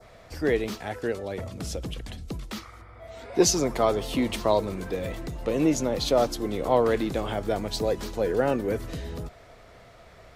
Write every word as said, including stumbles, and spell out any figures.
creating accurate light on the subject. This doesn't cause a huge problem in the day, but in these night shots when you already don't have that much light to play around with,